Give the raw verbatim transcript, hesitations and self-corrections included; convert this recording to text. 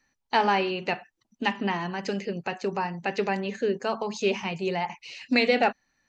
อะไรแบบหนักหนามาจนถึงปัจจุบันปัจจุบันนี้คือก็โอเคหายดีแล้วไม่ได้แบบ